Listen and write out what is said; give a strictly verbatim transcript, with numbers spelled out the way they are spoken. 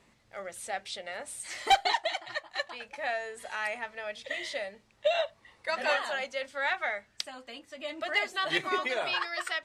a receptionist because I have no education. Girl, and that's what I did forever. So thanks again, Chris. But there's nothing wrong with yeah. being a receptionist.